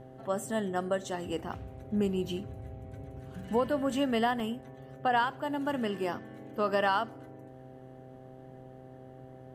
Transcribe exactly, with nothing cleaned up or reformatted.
Personal number चाहिए था। Mini जी, वो तो मुझे मिला नहीं, पर आपका नंबर मिल गया। तो अगर आप